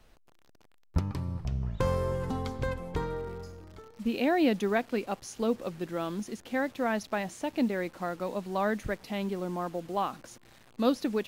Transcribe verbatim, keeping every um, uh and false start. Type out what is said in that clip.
The area directly upslope of the drums is characterized by a secondary cargo of large rectangular marble blocks, most of which